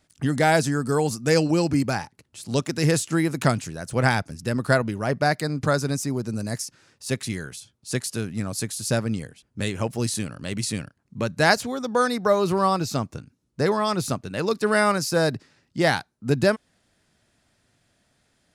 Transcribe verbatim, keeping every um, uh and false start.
your guys or your girls, they will be back. Just look at the history of the country. That's what happens. Democrat will be right back in presidency within the next six years, six to, you know, six to seven years, maybe hopefully sooner, maybe sooner. But that's where the Bernie bros were onto something. They were onto something. They looked around and said, yeah, the Dem-